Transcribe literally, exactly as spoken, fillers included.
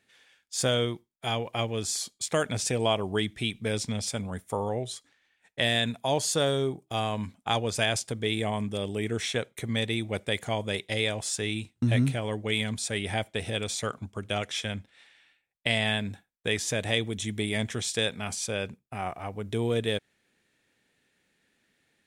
So I, I was starting to see a lot of repeat business and referrals. And also, um, I was asked to be on the leadership committee, what they call the A L C mm-hmm. at Keller Williams. So you have to hit a certain production. And they said, hey, would you be interested? And I said, uh, I would do it if